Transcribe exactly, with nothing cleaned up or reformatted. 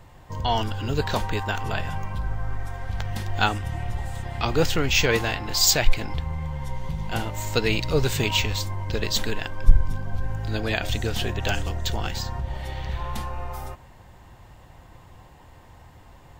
on another copy of that layer. Um, I'll go through and show you that in a second uh, for the other features that it's good at, and then we don't have to go through the dialogue twice.